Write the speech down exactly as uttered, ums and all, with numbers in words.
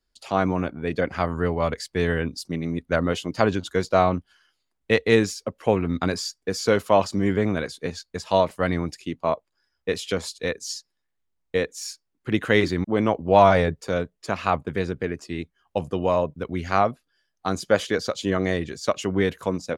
time on it, they don't have a real world experience, meaning their emotional intelligence goes down. It is a problem, and it's it's so fast moving that it's it's it's hard for anyone to keep up. It's just it's it's pretty crazy. We're not wired to to have the visibility of the world that we have, and especially at such a young age. It's such a weird concept